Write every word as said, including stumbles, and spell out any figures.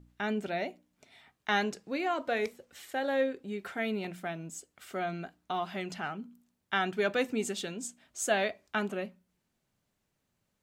Andrei, and we are both fellow Ukrainian friends from our hometown, and we are both musicians. So, Andrei.